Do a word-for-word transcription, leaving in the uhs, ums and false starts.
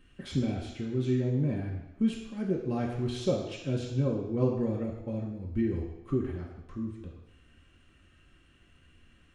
The taxmaster was a young man whose private life was such as no well-brought-up automobile could have approved of.